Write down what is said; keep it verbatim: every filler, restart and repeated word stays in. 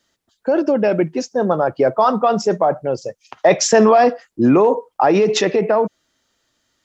कर दो डेबिट, किसने मना किया? कौन कौन से पार्टनर्स हैं? एक्स एंड वाई लो, आइए चेक इट आउट।